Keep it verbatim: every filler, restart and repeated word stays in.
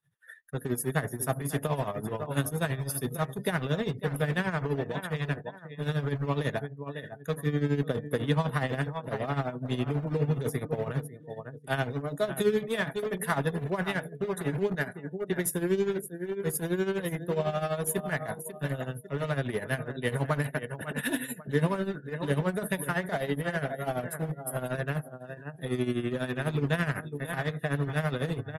ก็คือซื้อขายสินทรัพย์ดิจิทัลอ่ะรวมซื้อขายสินทรัพย์ทุกอย่างเลยเป็นไบน่าระบบบล็อกเชนอ่ะเออเป็น wallet อ่ะก็คือแต่แต่ยี่ห้อไทยนะแต่ว่ามีร่วมร่วมหุ้นกับสิงคโปร์นะสิงคโปร์นะอ่ามันก็คือเนี่ยที่เป็นข่าวจะถึงว่าเนี่ยผู้ถือหุ้นน่ะที่ไปซื้อไปซื้อไอ้ตัว Zipmax อ่ะเออเขาเรียกอะไรเหรียญน่ะเหรียญของมันเหรียญของมันเหรียญของมันเหรียญของมันก็คล้ายๆกับไอ้เนี่ยอ่าช่วงอะไรนะไอ้อะไรนะลูน่าคล้ายๆแทนลูน่าเลย